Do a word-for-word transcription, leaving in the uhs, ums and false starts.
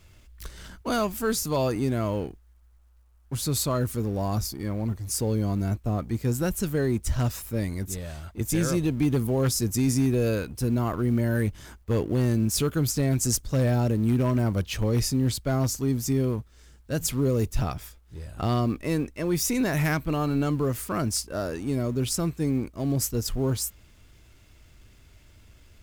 Well, first of all, you know, we're so sorry for the loss. You know, I want to console you on that thought because that's a very tough thing. It's yeah, it's terrible. Easy to be divorced. It's easy to, to not remarry. But when circumstances play out and you don't have a choice and your spouse leaves you, that's really tough. Yeah. Um. And, and we've seen that happen on a number of fronts. Uh. You know, there's something almost that's worse